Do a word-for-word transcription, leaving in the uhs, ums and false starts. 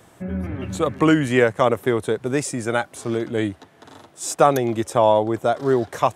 Sort of bluesier kind of feel to it, but this is an absolutely stunning guitar with that real cut